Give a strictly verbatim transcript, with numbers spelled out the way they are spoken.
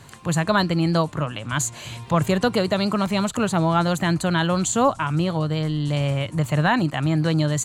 pues acaban teniendo problemas. Por cierto, que hoy también conocíamos que los abogados de Antón Alonso, amigo del, eh, de Cerdán y también dueño de